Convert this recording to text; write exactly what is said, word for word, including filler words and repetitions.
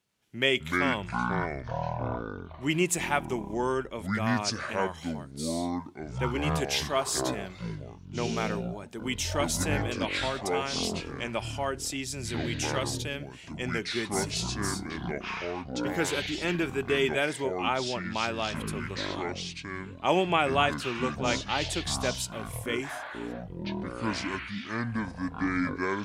may come. We need to have the Word of God in our hearts. That we need to trust Him no matter what. That we trust Him in the hard times and the hard seasons, and we trust Him in the good seasons. Because at the end of the day, that is what I want my life to look like. I want my life to look like I took steps of faith. Because at the end of the day, that is